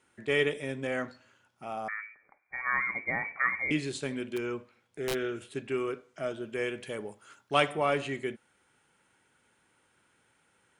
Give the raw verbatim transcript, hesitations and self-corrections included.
data in there. Uh, the easiest thing to do is to do it as a data table. Likewise, you could